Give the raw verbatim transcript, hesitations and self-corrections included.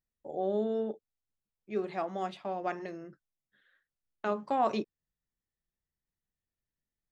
โอ้ อยู่แถว มอ ชอ วันหนึ่ง แล้วก็อีก